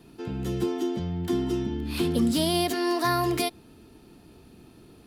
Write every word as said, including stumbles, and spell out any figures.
In jedem Raum gibt